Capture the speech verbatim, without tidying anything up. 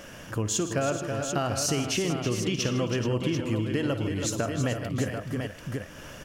Col suo car ha seicentodiciannove voti in più del laburista Matt Graff.